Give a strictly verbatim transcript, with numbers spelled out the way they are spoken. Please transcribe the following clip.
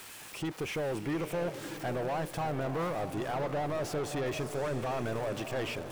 Keep the Shoals beautiful, and a lifetime member of the Alabama Association for Environmental Education.